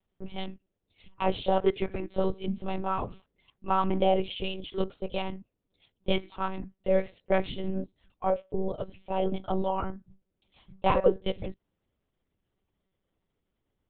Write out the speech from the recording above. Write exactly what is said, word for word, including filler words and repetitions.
him. I shoved the dripping toast into my mouth. Mom and Dad exchanged looks again. This time, their expressions are full of silent alarm. That was different.